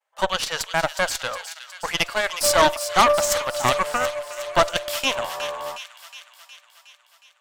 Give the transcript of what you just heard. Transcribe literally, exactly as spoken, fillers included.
published his manifesto, where he declared himself not a cinematographer, but a kino.